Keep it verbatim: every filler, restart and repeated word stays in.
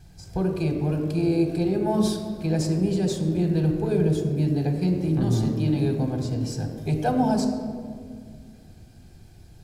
¿Por qué? Porque queremos que la semilla es un bien de los pueblos, es un bien de la gente y no uh-huh. se tiene que comercializar. Estamos